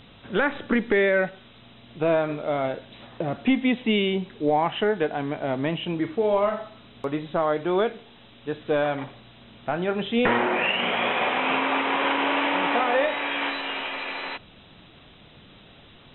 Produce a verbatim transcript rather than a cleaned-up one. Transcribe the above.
let's prepare the uh, uh, P V C washer that I uh, mentioned before. So this is how I do it. Just um, run your machine.